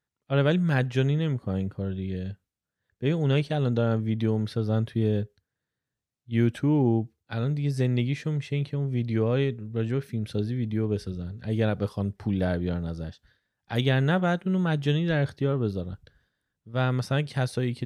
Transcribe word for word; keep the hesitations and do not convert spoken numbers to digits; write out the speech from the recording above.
آره ولی مجانی نمیکنن این کار دیگه. ببین اونایی که الان دارن ویدیو میسازن توی یوتیوب الان دیگه زندگیشون میشه این که اون ویدیوهای راجع به فیلمسازی ویدیو بسازن اگر بخوان پول در بیارن ازش، اگر نه بعد اونو مجانی در اختیار بذارن. و مثلا کسایی که